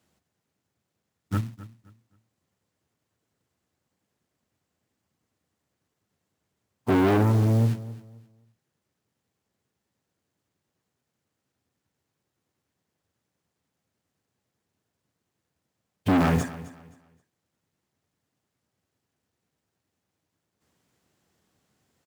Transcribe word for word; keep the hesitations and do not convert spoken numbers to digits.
Demais.